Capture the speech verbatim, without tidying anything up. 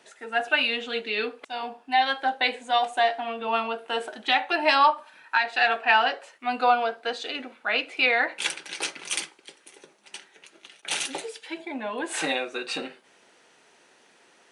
just because that's what I usually do. So now that the face is all set, I'm going to go in with this Jaclyn Hill eyeshadow palette. I'm going to go in with this shade right here. Did you just pick your nose? Yeah, I was itching.